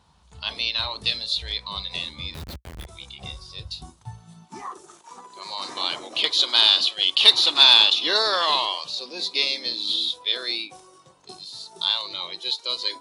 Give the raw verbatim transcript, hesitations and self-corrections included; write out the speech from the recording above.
I mean, I will demonstrate on an enemy that's pretty weak against it. Come on, Bible. Kick some ass, Ray. Kick some ass. Yeah! So this game is very... Is, I don't know. It just does a